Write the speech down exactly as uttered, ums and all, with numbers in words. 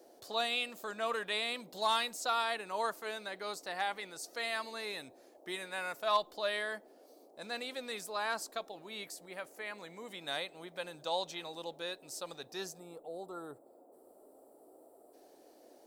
playing for Notre Dame, blindside, an orphan that goes to having this family and being an N F L player. And then even these last couple of weeks, we have family movie night, and we've been indulging a little bit in some of the Disney older